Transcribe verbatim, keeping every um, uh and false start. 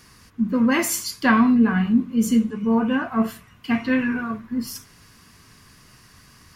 The west town line is in the border of Cattaraugus.